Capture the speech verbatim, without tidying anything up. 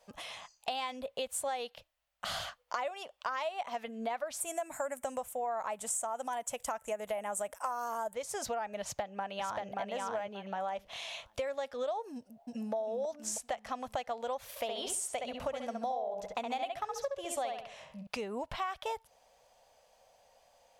And it's like, I don't even, I have never seen them, heard of them before. I just saw them on a TikTok the other day and I was like, ah, this is what I'm going to spend money on. Spend money and this on. is what I need in my life. They're like little molds that come with like a little face that, that you put, put in the mold. And, and then it comes with these like goo packets.